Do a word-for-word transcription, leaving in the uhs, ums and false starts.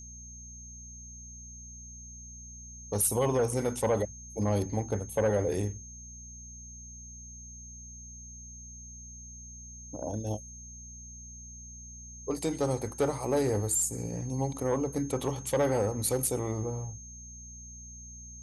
بس برضه عايزين نتفرج على نايت، ممكن نتفرج على ايه؟ انا قلت انت اللي هتقترح عليا، بس يعني ممكن اقول لك انت تروح تتفرج على مسلسل